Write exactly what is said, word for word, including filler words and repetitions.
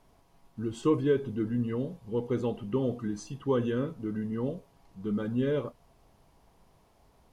Le Soviet de l'Union représente donc les citoyens de l'Union de manière